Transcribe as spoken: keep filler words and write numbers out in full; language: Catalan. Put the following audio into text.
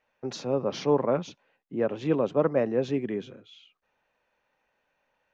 de sorres i argiles vermelles i grises.